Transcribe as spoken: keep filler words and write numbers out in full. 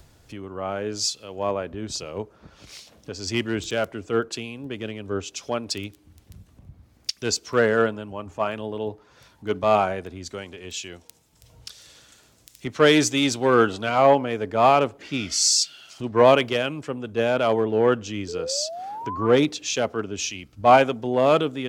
If you would rise uh, while I do so. This is Hebrews chapter thirteen, beginning in verse twenty. This prayer and then one final little goodbye that he's going to issue. He prays these words, "Now may the God of peace, who brought again from the dead our Lord Jesus, the great shepherd of the sheep, by the blood of the